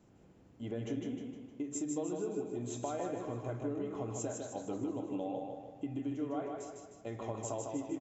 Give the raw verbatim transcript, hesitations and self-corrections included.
Eventually, its symbolism would inspire the contemporary concepts of the rule of law, individual rights, and consultative